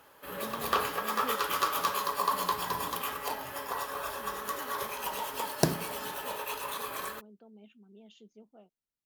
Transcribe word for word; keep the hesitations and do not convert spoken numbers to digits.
因为都没什么面试机会。